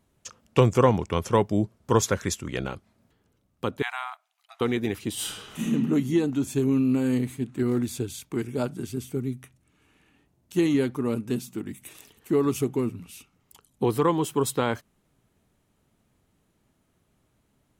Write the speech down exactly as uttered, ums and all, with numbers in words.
τον δρόμο του ανθρώπου προς τα Χριστούγεννα. Πατέρα Αντώνη, την ευχή σου. Η ευλογία του Θεού να έχετε όλοι σας που εργάζεστε στο ΡΙΚ και οι ακροατές του ΡΙΚ και όλος ο κόσμος. Ο δρόμος προς τα